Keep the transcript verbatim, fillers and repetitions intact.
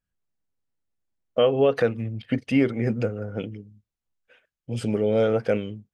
هو كان في كتير جدا يعني. موسم رومانيا ده كان